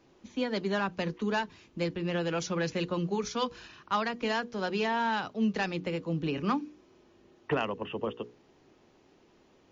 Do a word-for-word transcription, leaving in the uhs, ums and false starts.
debido a la apertura del primero de los sobres del concurso. Ahora queda todavía un trámite que cumplir, ¿no? Claro, por supuesto.